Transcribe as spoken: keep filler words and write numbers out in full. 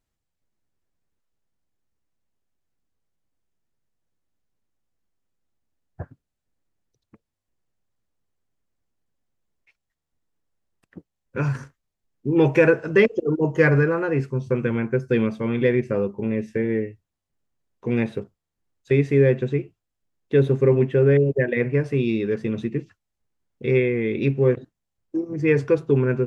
Ah, moquear, de hecho, moquear de la nariz constantemente estoy más familiarizado con ese, con eso. Sí, sí, de hecho sí. Yo sufro mucho de, de alergias y de sinusitis. Eh, y pues, sí, sí es costumbre,